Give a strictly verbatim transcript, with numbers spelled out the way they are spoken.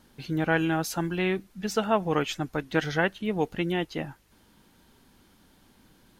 Генеральную Ассамблею безоговорочно поддержать его принятие.